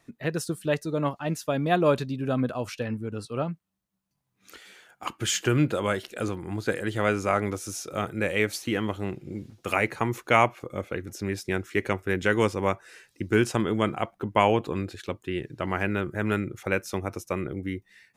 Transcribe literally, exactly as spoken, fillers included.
hättest du vielleicht sogar noch ein, zwei mehr Leute, die du damit aufstellen würdest, oder? Ach, bestimmt, aber ich, also man muss ja ehrlicherweise sagen, dass es äh, in der A F C einfach einen Dreikampf gab. Äh, vielleicht wird es im nächsten Jahr ein Vierkampf mit den Jaguars, aber die Bills haben irgendwann abgebaut und ich glaube, die Damar Hamlin-Verletzung hat es dann irgendwie